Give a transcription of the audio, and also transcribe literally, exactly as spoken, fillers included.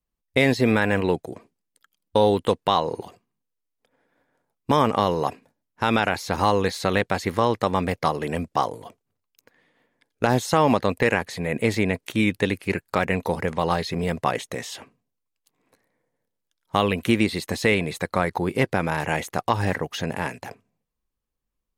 Ensimmäinen luku. Outo pallo. Maan alla, hämärässä hallissa lepäsi valtava metallinen pallo. Lähes saumaton teräksinen esine kiilteli kirkkaiden kohdevalaisimien paisteessa. Hallin kivisistä seinistä kaikui epämääräistä aherruksen ääntä.